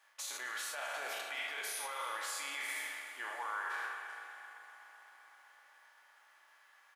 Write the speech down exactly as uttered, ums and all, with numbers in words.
To be receptive, to be good soil to receive your word.